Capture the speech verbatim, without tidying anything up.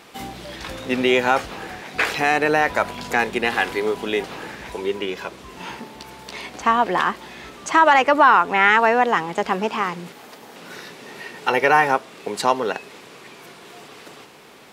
ยินดีครับแค่ได้แลกกับการกินอาหารฝีมือคุณลินผมยินดีครับชอบเหรอชอบอะไรก็บอกนะไว้วันหลังจะทำให้ทานอะไรก็ได้ครับผมชอบหมดแหละ